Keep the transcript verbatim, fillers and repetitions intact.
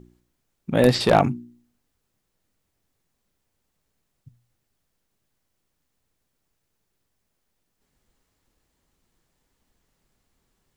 ماشي يا عم.